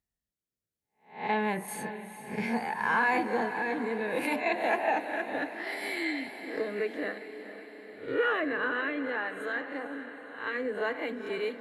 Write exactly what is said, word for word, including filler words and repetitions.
Evet. Aynen, aynen öyle. Sondaki. Yani aynen zaten, aynı zaten gerek.